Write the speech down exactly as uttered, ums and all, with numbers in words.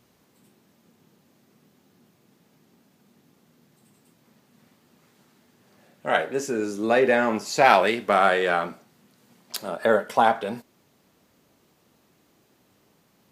All right, this is Lay Down Sally by um, uh, Eric Clapton.